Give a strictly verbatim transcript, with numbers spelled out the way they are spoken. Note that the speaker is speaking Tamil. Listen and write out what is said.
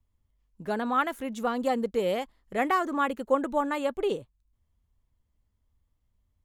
கனமான ஃபிரிட்ஜ் வாங்கியாந்துட்டு ரெண்டாவது மாடிக்கு கொண்டு போன்னா எப்படி?